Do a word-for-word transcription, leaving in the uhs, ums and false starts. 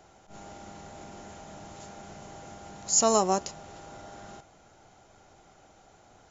салават